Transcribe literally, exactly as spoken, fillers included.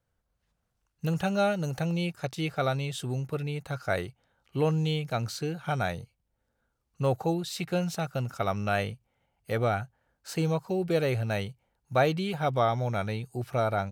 नोंथाङा नोंथांनि खाथि-खालानि सुबुंफोरनि थाखाय लननि गांसो हानाय, न'खौ सिखोन-साखोन खालामनाय, एबा सैमाखौ बेरायहोनाय बायदि हाबा मावनानै उफ्रा रां